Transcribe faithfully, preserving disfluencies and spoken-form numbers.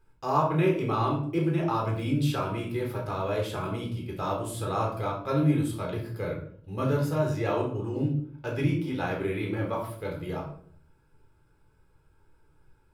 آپ نے امام ابن عابدین شامی کے فتاویٰ شامی کی کتاب الصلاۃ کا قلمی نسخہ لکھ کر مدرسہ ضیاء العلوم ادری کی لائبریری میں وقف کر دیا۔